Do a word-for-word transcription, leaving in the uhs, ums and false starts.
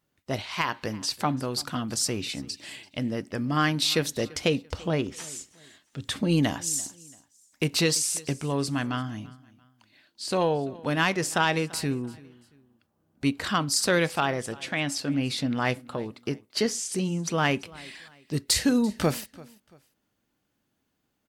that happens from those conversations, and the, the mind shifts that take place between us. It just, it blows my mind. So when I decided to become certified as a transformation life coach, it just seems like the two perf-